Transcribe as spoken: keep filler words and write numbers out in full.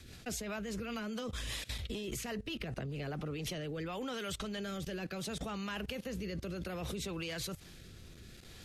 se va desgranando y salpica también a la provincia de Huelva. Uno de los condenados de la causa es Juan Márquez, es director de Trabajo y Seguridad Social.